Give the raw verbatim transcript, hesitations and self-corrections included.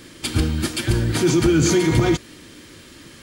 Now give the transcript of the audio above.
Just a bit of syncopation.